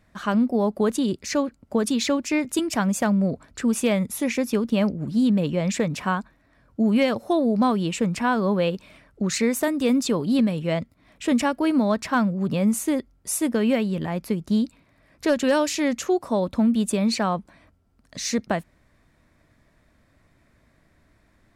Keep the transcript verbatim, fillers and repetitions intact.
韩国国际收国际收支经常项目出现 四十九点五亿美元顺差，五月货物贸易顺差额为 五十三点九亿美元，顺差规模创五年四四个月以来最低。这主要是出口同比减少十百